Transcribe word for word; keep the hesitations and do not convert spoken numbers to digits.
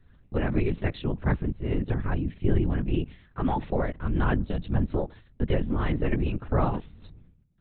whatever your sexual preference is or how you feel you want to be. I'm all for it. I'm not judgmental, but there's lines that are being crossed.